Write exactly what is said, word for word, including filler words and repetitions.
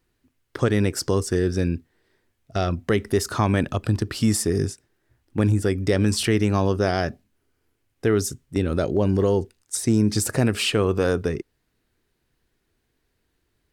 put in explosives and uh, break this comment up into pieces. When he's like demonstrating all of that, there was, you know, that one little scene just to kind of show the the